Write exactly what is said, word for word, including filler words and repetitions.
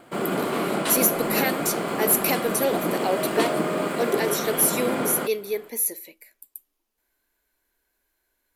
Sie ist bekannt als Capital of the Outback und als Station des Indian Pacific.